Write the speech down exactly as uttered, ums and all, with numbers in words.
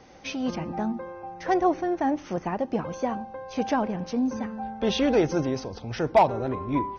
是一盏灯，穿透纷繁复杂的表象，去照亮真相。必须对自己所从事报道的领域